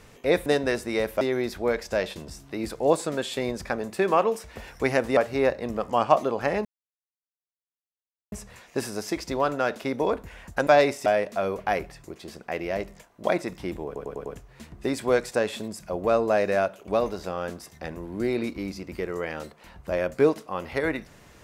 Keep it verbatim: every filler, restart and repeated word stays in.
F, then there's the F series workstations. These awesome machines come in two models. We have the right here in my hot little hand. This is a sixty-one note keyboard, and the F A oh eight, which is an eighty-eight weighted keyboard. These workstations are well laid out, well designed, and really easy to get around. They are built on heritage